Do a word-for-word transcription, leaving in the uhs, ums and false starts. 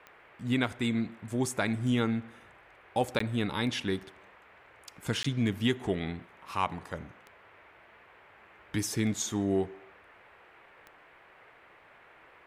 je nachdem, wo es dein Hirn auf dein Hirn einschlägt, verschiedene Wirkungen haben können. Bis hin zu